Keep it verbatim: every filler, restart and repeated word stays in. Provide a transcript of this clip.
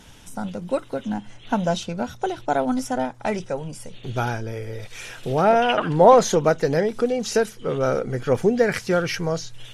ستاند ګډ ګډ نه همدا شیوه خپل خبرونه سره اړیکه ونیسید. بله و ما صحبت نمی کنیم، صرف میکروفون در اختیار شماست.